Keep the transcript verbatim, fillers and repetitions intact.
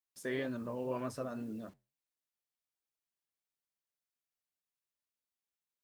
نفسيا، اللي هو مثلا